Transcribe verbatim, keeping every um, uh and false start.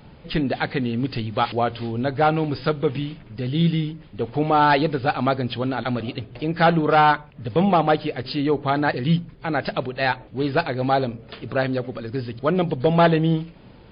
kin da aka nemi ta yi ba, wato na gano musabbabi, dalili da kuma yadda za a magance wannan al'amari din. In ka lura da ban mamaki a ce yau kwana ɗari ana ta abu ɗaya wai za a ga malam Ibrahim Yakub Al-Zakzaki, wannan babban malami